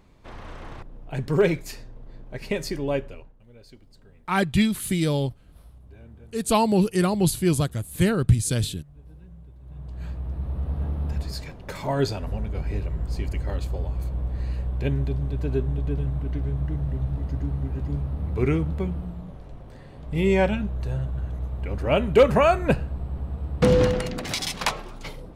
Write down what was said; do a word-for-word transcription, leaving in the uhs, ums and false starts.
I braked. I can't see the light though. I'm gonna assume it's green. I do feel it's almost it almost feels like a therapy session. That has got cars on. I want to go hit them. See if the cars fall off. Don't run! Don't run!